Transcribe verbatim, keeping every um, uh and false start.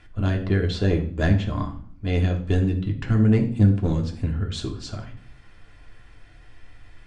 but I dare say Bang Xiang may have been the determining influence in her suicide.